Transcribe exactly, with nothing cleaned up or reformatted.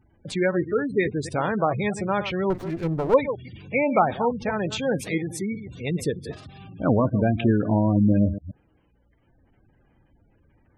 To every Thursday at this time by Hanson Auction Realty in Beloit and by Hometown Insurance Agency in Tipton. Now, welcome back here on uh,